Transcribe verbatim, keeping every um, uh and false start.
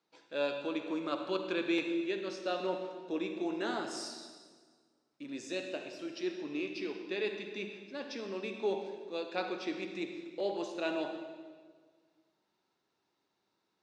koliko ima potrebe, jednostavno koliko nas ili zeta i svoju ćerku neće opteretiti, znači onoliko kako će biti obostrano